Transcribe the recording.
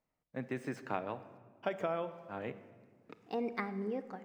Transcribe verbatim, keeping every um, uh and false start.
And this is Kyle. Hi, Kyle. Hi. And I'm Yuko.